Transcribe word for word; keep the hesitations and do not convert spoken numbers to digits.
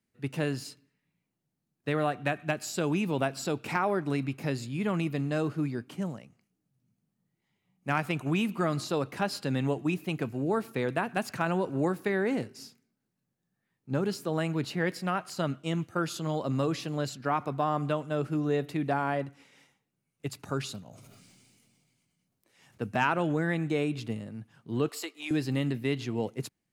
because they were like, that, that's so evil, that's so cowardly because you don't even know who you're killing. Now, I think we've grown so accustomed in what we think of warfare, that, that's kind of what warfare is. Notice the language here. It's not some impersonal, emotionless, drop a bomb, don't know who lived, who died. It's personal. The battle we're engaged in looks at you as an individual. It's